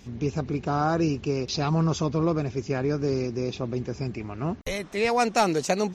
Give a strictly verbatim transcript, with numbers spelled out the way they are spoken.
empiece a aplicar y que seamos nosotros los beneficiarios de, de esos veinte céntimos, ¿no? Eh, estoy aguantando, echando un